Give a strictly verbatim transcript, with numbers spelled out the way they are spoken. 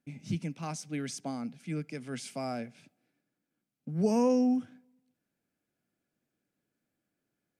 he can possibly respond. If you look at verse five, woe